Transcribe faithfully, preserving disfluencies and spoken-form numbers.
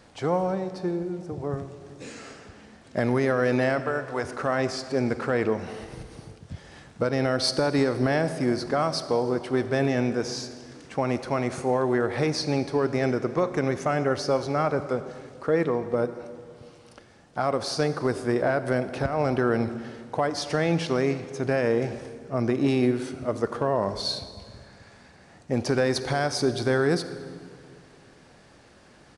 Joy to the world. And we are enamored with Christ in the cradle. But in our study of Matthew's Gospel, which we've been in this twenty twenty-four, we are hastening toward the end of the book, and we find ourselves not at the cradle, but out of sync with the Advent calendar, and quite strangely today, on the eve of the cross. In today's passage, there is